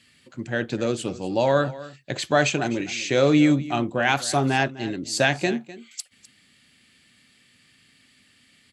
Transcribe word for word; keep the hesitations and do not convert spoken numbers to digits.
compared to those with a lower expression. I'm going to show you um, graphs on that in a second.